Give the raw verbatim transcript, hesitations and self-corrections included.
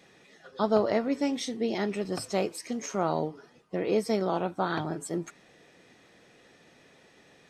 Although everything should be under the state's control, there is a lot of violence in prison.